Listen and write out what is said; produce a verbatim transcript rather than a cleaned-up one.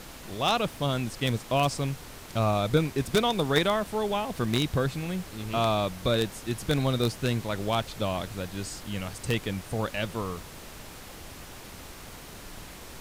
A lot of fun. This game is awesome. Uh, been it's been on the radar for a while for me personally, mm-hmm. uh, but it's it's been one of those things like Watch Dogs that just you know has taken forever